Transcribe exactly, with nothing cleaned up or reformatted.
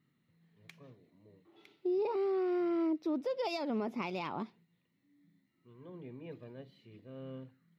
怪我梦。呀，煮这个要什么材料啊？你弄点面粉来洗的。